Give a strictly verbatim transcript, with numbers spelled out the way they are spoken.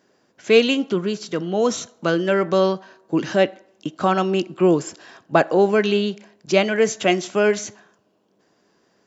failing to reach the most vulnerable could hurt economic growth but overly generous transfers